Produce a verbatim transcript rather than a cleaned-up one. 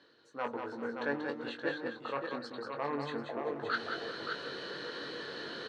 Znowu zmęczenie i śpiesznym krokiem skierowałem się ku opuszczeniu.